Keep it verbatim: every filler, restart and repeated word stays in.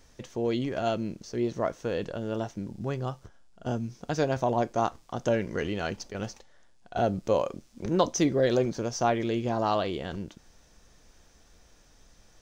for you. Um, so he is right-footed and a left winger. Um, I don't know if I like that. I don't really know, to be honest. Um, but not too great links with the Saudi League, Al Ahly, and